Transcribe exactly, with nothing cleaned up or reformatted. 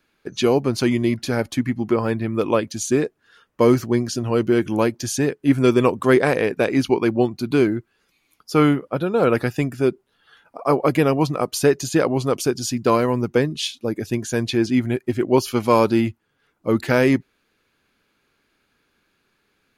job, and so you need to have two people behind him that like to sit. Both Winks and Højbjerg like to sit, even though they're not great at it. That is what they want to do. So I don't know. Like I think that I, again, I wasn't upset to see it. I wasn't upset to see Dyer on the bench. Like I think Sanchez, even if it was for Vardy, okay.